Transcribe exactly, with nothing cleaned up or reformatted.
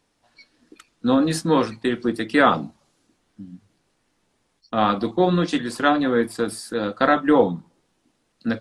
но он не сможет переплыть океан. А духовный учитель сравнивается с кораблем,